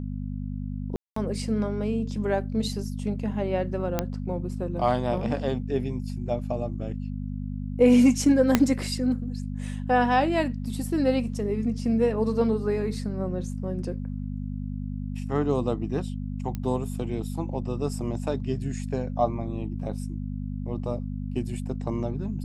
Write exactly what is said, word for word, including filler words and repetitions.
O zaman ışınlanmayı iyi ki bırakmışız. Çünkü her yerde var artık mobeseler Aynen falan. ev- evin içinden falan belki. Evin içinden ancak ışınlanırsın. Ha, her yer düşünsene nereye gideceksin? Evin içinde odadan odaya ışınlanırsın ancak. Şöyle olabilir. Çok doğru söylüyorsun. Odadasın. Mesela gece üçte Almanya'ya gidersin. Orada gece üçte tanınabilir misin?